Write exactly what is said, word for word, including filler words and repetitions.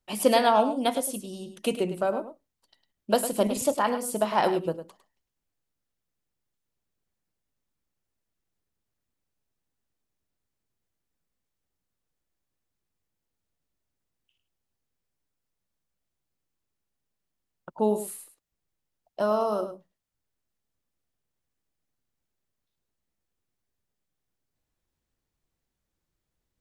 بحس ان انا اعوم نفسي بيتكتم، فاهمه؟ بس فنفسي اتعلم السباحه قوي بجد. خوف. اه.